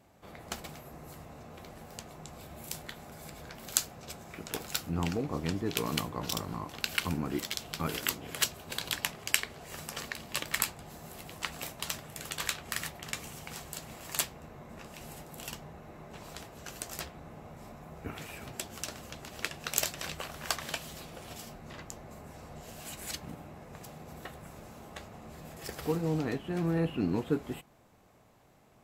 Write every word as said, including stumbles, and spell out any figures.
ちょっと何本か限定取らなあかんからな、あんまりあれやね。これをね エスエヌエス に載せて